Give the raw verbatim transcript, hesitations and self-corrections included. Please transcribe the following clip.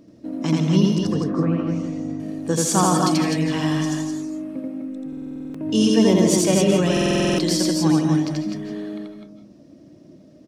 and meet with grace the solitary path. Even in the steady rain of disappointment,